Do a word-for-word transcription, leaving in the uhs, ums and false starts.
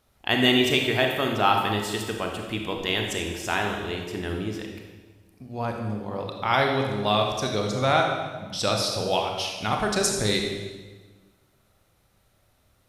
And then you take your headphones off and it's just a bunch of people dancing silently to no music. What in the world? I would love to go to that just to watch, not participate.